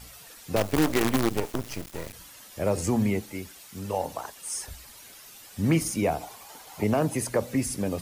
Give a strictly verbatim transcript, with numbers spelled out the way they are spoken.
da druge ljude učite razumjeti novac. Misija, financijska pismenost